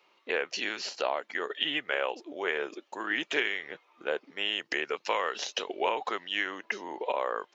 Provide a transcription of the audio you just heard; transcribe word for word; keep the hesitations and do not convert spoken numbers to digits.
If you start your emails with greeting, let me be the first to welcome you to our